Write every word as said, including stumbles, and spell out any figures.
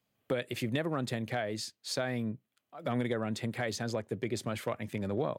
But if you've never run ten Ks, saying I'm going to go run ten K sounds like the biggest, most frightening thing in the world.